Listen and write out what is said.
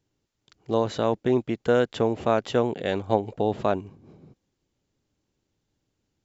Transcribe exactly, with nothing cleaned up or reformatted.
Law Shau Ping Peter Chong Fah Cheong and Ho Poh Fun